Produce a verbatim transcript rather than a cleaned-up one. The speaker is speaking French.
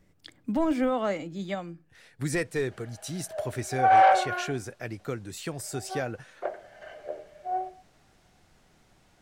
Bonjour Guillaume. Vous êtes politiste, professeure et chercheuse à l'école de sciences sociales